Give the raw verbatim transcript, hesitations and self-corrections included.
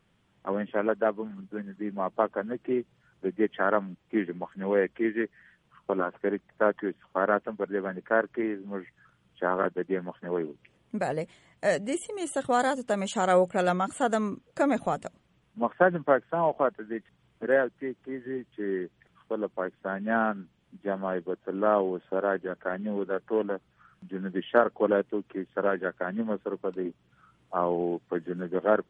او ان شاء الله دا به دوی نه دی موافقه نه کی د دې چاره کیږي مخنیوي کیږي خپل عسکري تاکي سفارت هم پر دې باندې کار کوي زموږ چې هغه د دې مخنیوي وکړي. بله د سیمې استخباراتو ته اشاره وکړه مقصد کوم خواته مقصد پاکستان خواته دی ریالتي کیږي چې خپل پاکستانیان جماعي بیت الله او سراج حقانی او د ټوله جنوبي شرق ولایتو کې سراج حقانی مصرف دی او په جنوبي غرب